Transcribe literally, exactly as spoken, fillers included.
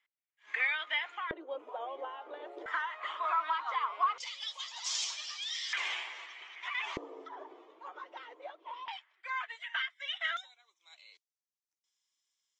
Girl, that party was so live last night. Girl, watch out, watch out. Oh my God, is he okay? Girl, did you not see him? That was my ex.